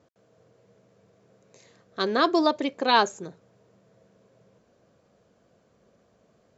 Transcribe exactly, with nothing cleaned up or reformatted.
Она была прекрасна.